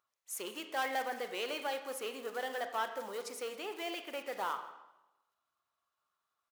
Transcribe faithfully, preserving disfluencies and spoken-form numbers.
செய்தித்தாள்ல வந்த வேலை வாய்ப்பு செய்தி விவரங்களை பார்த்து முயற்சி செய்தே வேலை கிடைத்ததா?